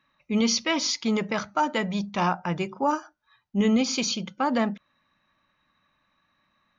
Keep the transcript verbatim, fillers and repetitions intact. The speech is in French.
Une espèce qui ne perd pas d'habitat adéquat ne nécessite pas d'implantation.